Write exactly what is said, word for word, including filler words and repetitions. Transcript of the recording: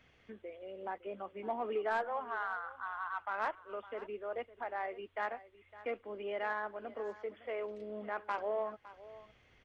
en la que nos vimos obligados a, a pagar los servidores para evitar que pudiera, bueno, producirse un apagón